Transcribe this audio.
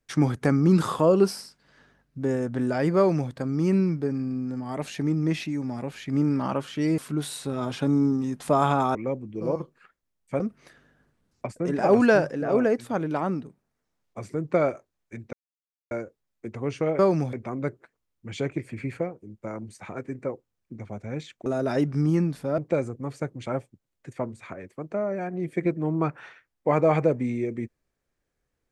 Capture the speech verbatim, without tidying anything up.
مش مهتمين خالص ب- باللعيبة، ومهتمين بان معرفش مين مشي ومعرفش مين معرفش ايه فلوس عشان يدفعها. كلها بالدولار. اه. فاهم؟ اصل انت اصل الأولى انت الأولى يدفع للي عنده. اصل انت انت انت كل شويه ومهتم انت عندك مشاكل في فيفا، انت مستحقات انت ما دفعتهاش. على لعيب مين. ف انت ذات نفسك مش عارف تدفع مستحقات، فانت يعني فكره ان هم واحده واحده بي